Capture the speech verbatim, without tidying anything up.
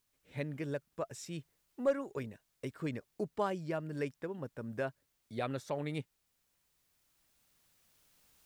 ꯍꯦꯟꯒꯠꯂꯛꯄ ꯑꯁꯤ ꯃꯔꯨꯑꯣꯏꯅ ꯑꯩꯈꯣꯏꯅ ꯎꯄꯥꯏ ꯌꯥꯝꯅ ꯂꯩꯇꯕ ꯃꯇꯝꯗ ꯌꯥꯝꯅ ꯁꯥꯎꯅꯤꯡꯉꯤ꯫